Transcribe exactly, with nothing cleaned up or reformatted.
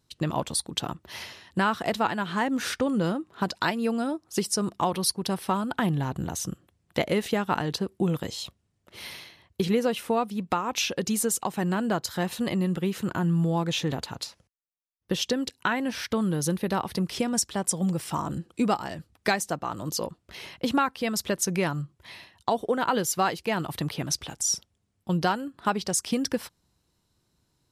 im Autoscooter. Nach etwa einer halben Stunde hat ein Junge sich zum Autoscooterfahren einladen lassen. Der elf Jahre alte Ulrich. Ich lese euch vor, wie Bartsch dieses Aufeinandertreffen in den Briefen an Mohr geschildert hat. Bestimmt eine Stunde sind wir da auf dem Kirmesplatz rumgefahren. Überall. Geisterbahn und so. Ich mag Kirmesplätze gern. Auch ohne alles war ich gern auf dem Kirmesplatz. Und dann habe ich das Kind gefragt,